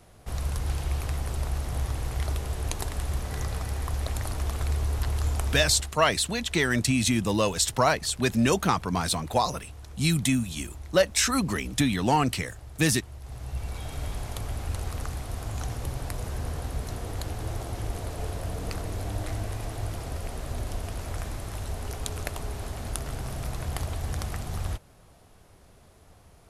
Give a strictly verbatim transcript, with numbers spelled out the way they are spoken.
Best price, which guarantees you the lowest price with no compromise on quality. You do you. Let TruGreen do your lawn care. Visit